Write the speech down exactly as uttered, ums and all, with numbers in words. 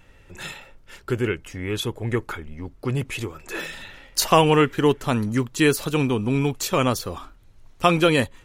그들을 뒤에서 공격할 육군이 필요한데 창원을 비롯한 육지의 사정도 녹록치 않아서 당장에